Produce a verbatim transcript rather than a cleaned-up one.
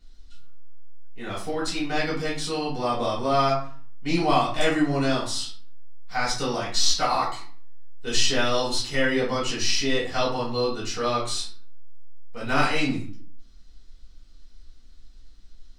you know, fourteen megapixel, blah, blah, blah. Meanwhile, everyone else has to, like, stock the shelves, carry a bunch of shit, help unload the trucks. But not Amy.